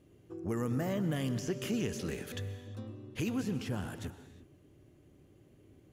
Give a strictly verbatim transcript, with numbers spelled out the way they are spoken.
where a man named Zacchaeus lived. He was in charge of